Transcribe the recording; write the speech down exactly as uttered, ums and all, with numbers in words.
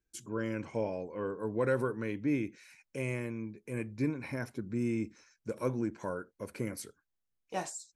grand hall or, or whatever it may be. And, and it didn't have to be the ugly part of cancer. Yes.